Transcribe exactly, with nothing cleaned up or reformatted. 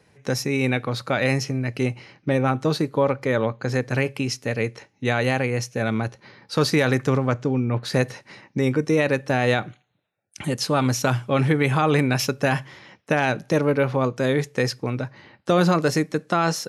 siinä, koska ensinnäkin meillä on tosi korkealuokkaiset rekisterit ja järjestelmät, sosiaaliturvatunnukset, niin kuin tiedetään, ja että Suomessa on hyvin hallinnassa tämä, tämä terveydenhuolto ja yhteiskunta. Toisaalta sitten taas